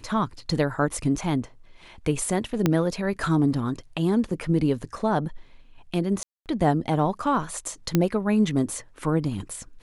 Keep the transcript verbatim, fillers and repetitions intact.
talked to their heart's content. They sent for the military commandant and the committee of the club and instructed them at all costs to make arrangements for a dance.